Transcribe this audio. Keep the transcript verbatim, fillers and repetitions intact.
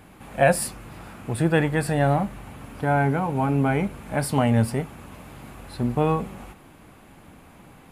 S. उसी तरीके से यहाँ क्या आएगा one by S minus A, simple